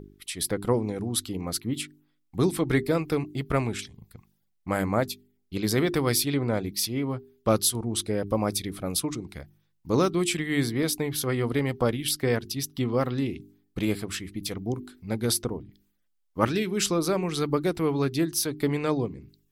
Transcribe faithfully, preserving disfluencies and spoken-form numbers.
чистокровный русский москвич, был фабрикантом и промышленником. Моя мать, Елизавета Васильевна Алексеева, по отцу русская, по матери француженка, была дочерью известной в свое время парижской артистки Варлей, приехавшей в Петербург на гастроли. Варлей вышла замуж за богатого владельца каменоломен.